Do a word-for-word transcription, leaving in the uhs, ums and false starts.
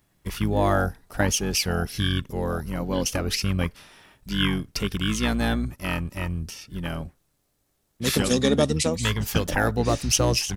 if you are Crisis or Heat or, you know, well-established team, like, do you take it easy on them and, and you know, make them feel good about themselves? Make them feel terrible about themselves?